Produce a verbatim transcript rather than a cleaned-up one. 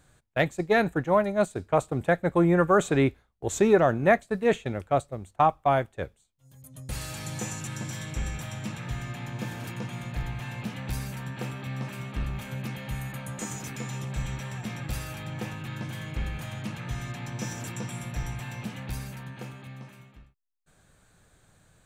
Thanks again for joining us at Custom Technical University. We'll see you at our next edition of Custom's Top five Tips.